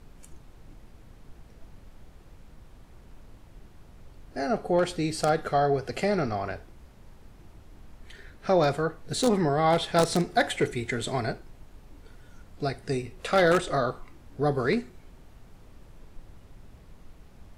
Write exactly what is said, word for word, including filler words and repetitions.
And of course the sidecar with the cannon on it. However, the Silver Mirage has some extra features on it, like the tires are rubbery,